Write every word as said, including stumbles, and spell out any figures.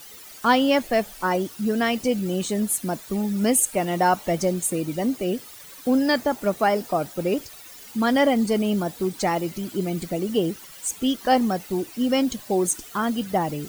IFFI, United Nations ಮತ್ತು miss Canada pageant ಸೇರಿದಂತೆ ಉನ್ನತ ಪ್ರೊಫೈಲ್ ಕಾರ್ಪೊರೇಟ್, ಮನರಂಜನೆ ಮತ್ತು ಚಾರಿಟಿ ಇವೆಂಟ್‌ಗಳಿಗೆ ಸ್ಪೀಕರ್ ಮತ್ತು ಈವೆಂಟ್ ಹೋಸ್ಟ್ ಆಗಿದ್ದಾರೆ.